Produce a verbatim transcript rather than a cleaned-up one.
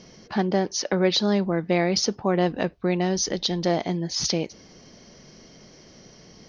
pundits originally were very supportive of Bruno's agenda in the States.